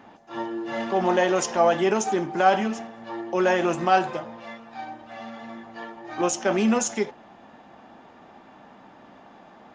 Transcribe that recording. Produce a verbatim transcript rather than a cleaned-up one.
como la de los caballeros templarios o la de los Malta. Los caminos que